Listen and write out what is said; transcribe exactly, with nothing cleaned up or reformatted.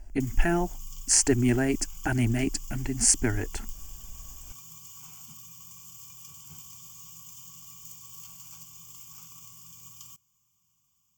impel, stimulate, animate, and inspirit.